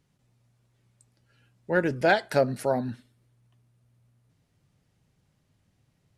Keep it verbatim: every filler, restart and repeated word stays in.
Where did that come from?